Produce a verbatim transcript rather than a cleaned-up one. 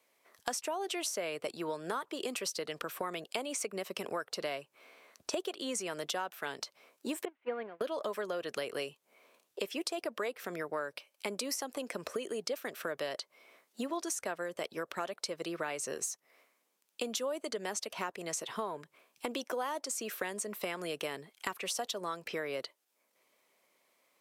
Astrologers say that you will not be interested in performing any significant work today. Take it easy on the job front. You've been feeling a little overloaded lately. If you take a break from your work and do something completely different for a bit, you will discover that your productivity rises. Enjoy the domestic happiness at home and be glad to see friends and family again after such a long period.